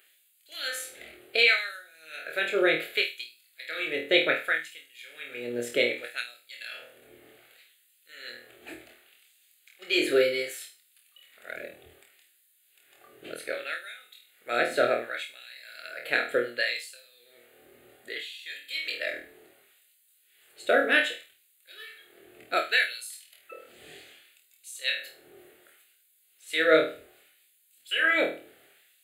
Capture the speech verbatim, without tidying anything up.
Plus, A R uh, Adventure rank fifty. I don't even think my friends can join me in this game without, you know... Eh. It is what it is. Alright. Let's go another round. Well, I still haven't rushed my uh, cap for the day, so... This should get me there. Start matching. Really? Oh, there it is. Accept. Zero. Zero!